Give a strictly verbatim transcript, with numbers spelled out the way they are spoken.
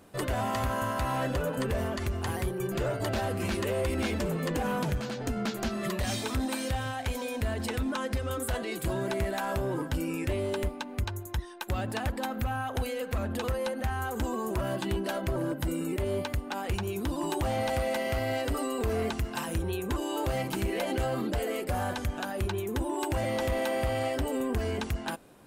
Kuda, no kuda, I no kuda gireni no kuda. Ndakumbira ini ndachema chema msanditorera ugire. Kwatakabva uye kwatoenda huwa zvingambobvire. Aini huwe huwe, aini huwe gireno mbereka. Aini huwe